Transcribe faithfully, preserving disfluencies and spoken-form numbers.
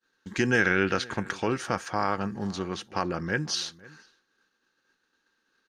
Generell das Kontrollverfahren unseres Parlaments.